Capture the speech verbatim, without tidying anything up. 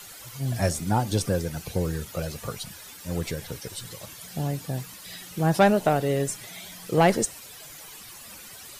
mm. as not just as an employer, but as a person, and what your expectations are. I like that. My final thought is life is